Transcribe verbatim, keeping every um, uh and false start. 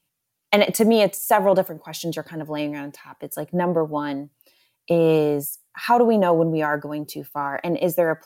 And it, to me, it's several different questions you're kind of laying on top. It's like, number one is, how do we know when we are going too far? And is there a